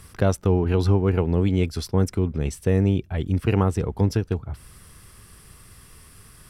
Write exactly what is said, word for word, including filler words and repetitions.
podcastov, rozhovorov, noviniek zo slovenskej hudobnej scény, aj informácie o koncertoch a